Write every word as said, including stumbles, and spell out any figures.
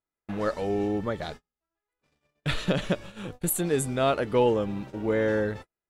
Where, oh my god. Piston is not a golem where